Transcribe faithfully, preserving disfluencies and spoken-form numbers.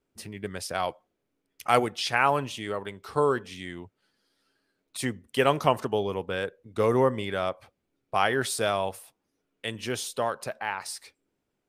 continue to miss out. I would challenge you, I would encourage you to get uncomfortable a little bit, go to a meetup by yourself, and just start to ask